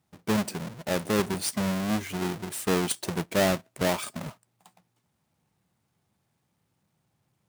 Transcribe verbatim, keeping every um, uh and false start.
Benton, although this name usually refers to the god Brahma.